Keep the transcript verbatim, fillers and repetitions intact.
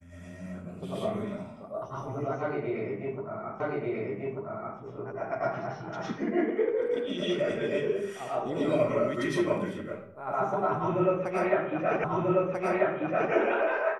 えー、面白いな。ハードルが下げて、テンポが下げて、テンポが、そうそう、なんか、今の VTuber の時から。あ、そんなハードル下げるやついいから、ハードル下げるやついいから。